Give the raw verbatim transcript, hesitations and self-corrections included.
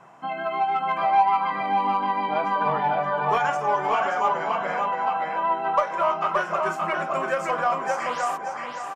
But you know, I'm just, I'm just flipping through this so y'all, so y'all.